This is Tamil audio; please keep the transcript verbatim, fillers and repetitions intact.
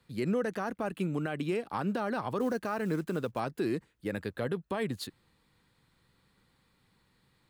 என்னோட கார் பார்க்கிங் முன்னாடியே அந்த ஆளு அவரோட காரை நிறுத்துனத பாத்து எனக்கு கடுப்பாயிடுச்சு.